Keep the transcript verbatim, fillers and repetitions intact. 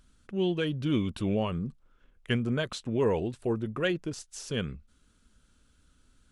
What will they do to one in the next world for the greatest sin?